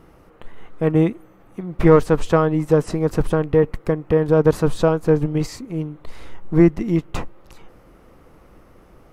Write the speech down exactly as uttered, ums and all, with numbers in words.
Any impure substance is a single substance that contains other substances mixed in with it.